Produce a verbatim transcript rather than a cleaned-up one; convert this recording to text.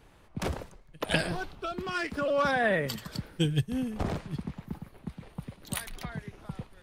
Put the mic away! My party popper.